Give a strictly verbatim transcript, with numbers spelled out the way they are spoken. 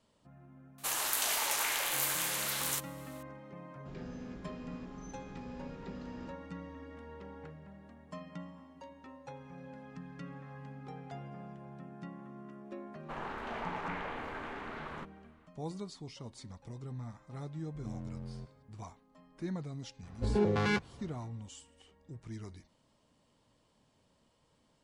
Pozdrav slušalcima programa Radio Beograd dva. Tema današnje emisije: hiralnost u prirodi.